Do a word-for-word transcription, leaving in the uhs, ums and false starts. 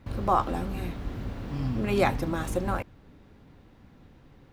ก็บอกแล้วไงไม่ได้อยากจะมาซะหน่อย